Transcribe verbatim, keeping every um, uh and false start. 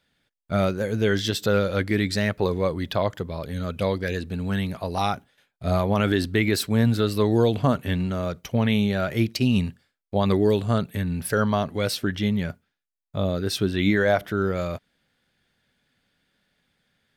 Uh, there, there's just a, a good example of what we talked about. You know, a dog that has been winning a lot. Uh, one of his biggest wins was the World Hunt in uh, twenty eighteen. Won the World Hunt in Fairmont, West Virginia. Uh, this was a year after uh,